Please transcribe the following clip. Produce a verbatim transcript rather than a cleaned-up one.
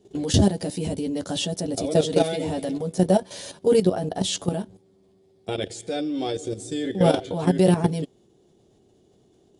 المشاركة في هذه النقاشات التي تجري في هذا المنتدى. أريد أن أشكر وأعبر عن